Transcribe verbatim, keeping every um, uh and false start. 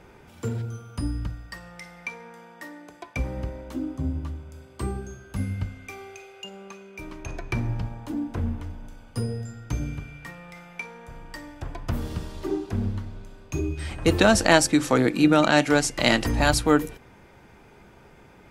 It does ask you for your email address and password.